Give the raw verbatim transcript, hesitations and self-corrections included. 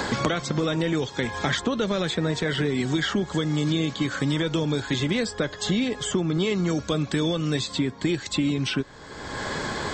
Праца была нялёгкай. А што давалася найцяжэй? Вышукванне нейкіх невядомых звестак ці сумненне ў пантэоннасці тых ці іншых?